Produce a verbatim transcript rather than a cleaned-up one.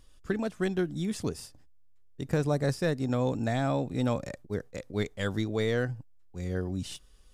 pretty much rendered useless. Because like I said, you know, now, you know, we're, we're everywhere where we sh